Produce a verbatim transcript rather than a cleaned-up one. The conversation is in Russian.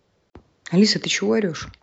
алиса ты чего орешь